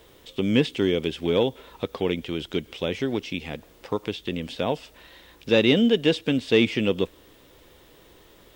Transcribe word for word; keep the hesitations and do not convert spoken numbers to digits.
the mystery of his will, according to his good pleasure, which he had purposed in himself, that in the dispensation of the